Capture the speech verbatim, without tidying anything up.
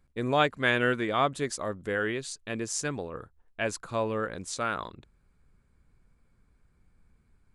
In like manner, the objects are various and dissimilar as color and sound.